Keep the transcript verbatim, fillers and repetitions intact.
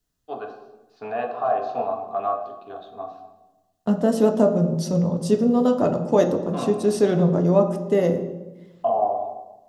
そうですね。はい、そうなのかなっていう気がします。私は多分、その自分の中の声とかに集中うん。するのが弱くて、ああ、